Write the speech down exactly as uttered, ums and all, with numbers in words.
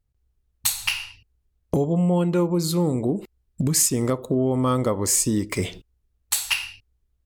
Obummonde obuzungu businga kuwooma nga busiike.